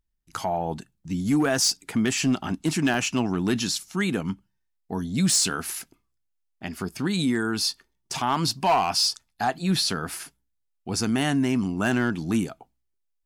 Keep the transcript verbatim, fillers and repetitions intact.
called the U S Commission on International Religious Freedom, or U S I R F, and for three years, Tom's boss at U S I R F was a man named Leonard Leo.